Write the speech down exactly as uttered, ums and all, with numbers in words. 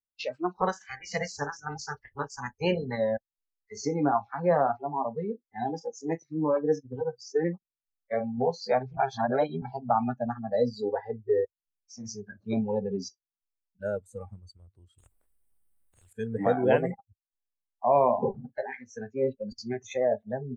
مش افلام خالص حديثه لسه نازله مثلا في خلال سنتين آه، في السينما او حاجه، افلام عربيه. يعني انا مثلا سمعت فيلم ولاد رزق ثلاثه في السينما، كان بص يعني فيلم، عشان انا باقي بحب عامه احمد عز وبحب سلسله افلام ولاد رزق. لا بصراحة ما سمعتوش، لا. الفيلم ما حلو بقول لك، يعني. اه ممكن اخر سنتين انت ما سمعتش اي افلام